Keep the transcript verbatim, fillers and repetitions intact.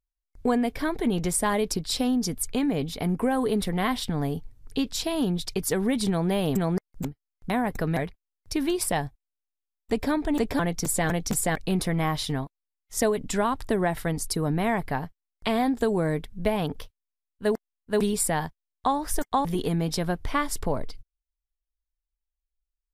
When the company decided to change its image and grow internationally, it changed its original name, America, to Visa. The company wanted to sound to sound international, so it dropped the reference to America and the word bank. The, the Visa also had the image of a passport